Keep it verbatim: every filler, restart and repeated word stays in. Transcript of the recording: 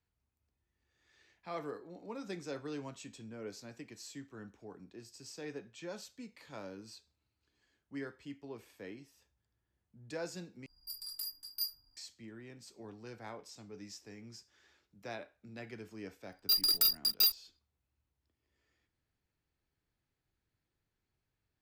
However, one of the things I really want you to notice, and I think it's super important, is to say that just because we are people of faith doesn't mean experience or live out some of these things that negatively affect the people around us.